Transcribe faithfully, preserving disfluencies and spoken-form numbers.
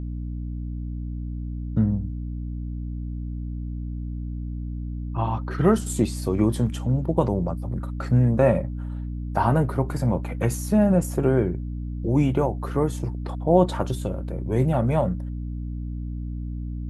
음. 아, 그럴 수 있어. 요즘 정보가 너무 많다 보니까. 근데 나는 그렇게 생각해. 에스엔에스를 오히려 그럴수록 더 자주 써야 돼. 왜냐하면